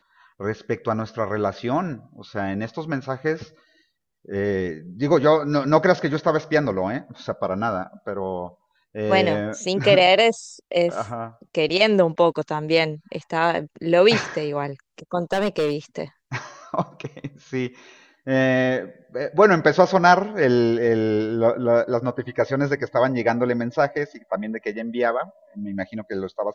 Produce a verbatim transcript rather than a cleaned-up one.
respecto a nuestra relación. O sea, en estos mensajes, eh, digo yo, no, no creas que yo estaba espiándolo, ¿eh? O sea, para nada, pero... Bueno, Eh, sin querer es, es ajá. queriendo un poco también. Está, lo viste igual. Que- Contame qué viste. Ok, sí. Eh, eh, bueno, empezó a sonar el- el- lo- lo- las notificaciones de que estaban llegándole mensajes y también de que ella enviaba. Me imagino que lo estaba